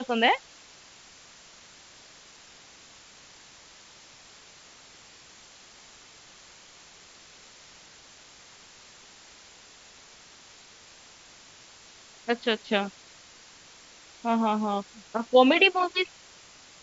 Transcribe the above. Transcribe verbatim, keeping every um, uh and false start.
पसंद है? अच्छा अच्छा। हाँ हाँ हाँ। Comedy movies